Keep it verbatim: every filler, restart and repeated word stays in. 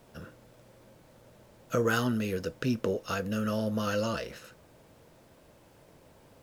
Around me are the people I've known all my life.